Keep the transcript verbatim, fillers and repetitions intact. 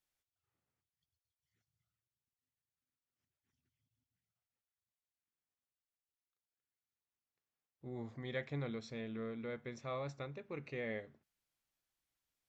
Uf, mira que no lo sé, lo, lo he pensado bastante porque